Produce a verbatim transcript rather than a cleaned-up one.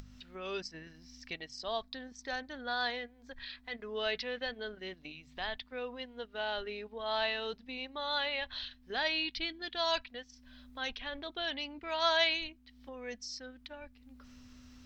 Roses, skin is soft as dandelions, and whiter than the lilies that grow in the valley wild. Be my light in the darkness, my candle burning bright, for it's so dark and cold.